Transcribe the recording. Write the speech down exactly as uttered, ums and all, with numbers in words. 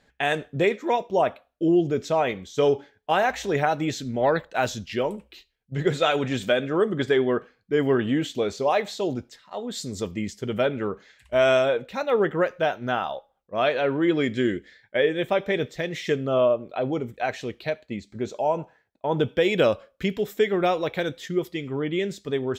and they drop like all the time. So I actually had these marked as junk because I would just vendor them because they were they were useless. So I've sold thousands of these to the vendor. Uh, kind of regret that now, right? I really do. And if I paid attention, um, I would have actually kept these because on on the beta, people figured out like kind of two of the ingredients, but they were